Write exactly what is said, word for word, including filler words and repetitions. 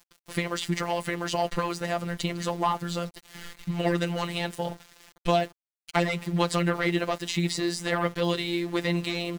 Famers, future Hall of Famers, all pros they have on their team. There's a lot. There's a more than one handful. But I think what's underrated about the Chiefs is their ability within game